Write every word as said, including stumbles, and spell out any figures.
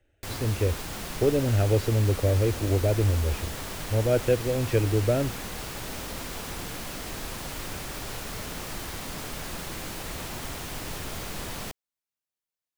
این که خودمون حواسمون به کارهای خوب و بدمون باشه. ما باید طبق اون چهل و دو بند